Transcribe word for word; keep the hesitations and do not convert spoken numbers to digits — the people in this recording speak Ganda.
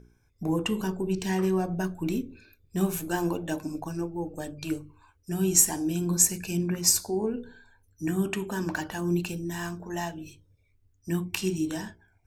Bw'otuuka ku bitaala ewa Bakuli n'ovuga ng'odda ku mukono gwo ogwa ddyo n'oyisa Mengo Secondary School n'otuuka mu katawuni k'e Nankulabye n'okkirira